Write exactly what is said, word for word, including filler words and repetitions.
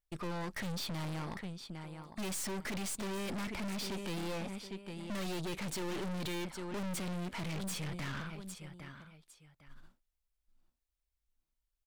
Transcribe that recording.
그리고 근신하여 근신하여 예수 그리스도에 나타나실 때에 너희에게 가져올 은혜를 온전히 바랄지어다.